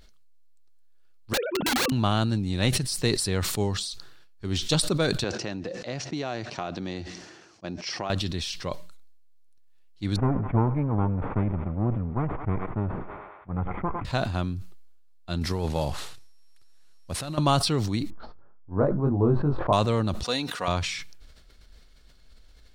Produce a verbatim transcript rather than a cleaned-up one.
A young man in the United States Air Force who was just about to attend the F B I Academy when tragedy struck. He was out jogging along the side of the road in West Texas when a truck hit him and drove off. Within a matter of weeks, Rick would lose his father in a plane crash